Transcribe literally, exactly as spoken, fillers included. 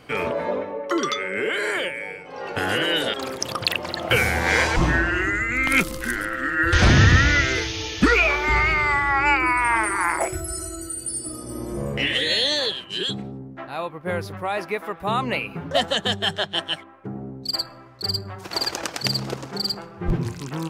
I will prepare a surprise gift for Pomni.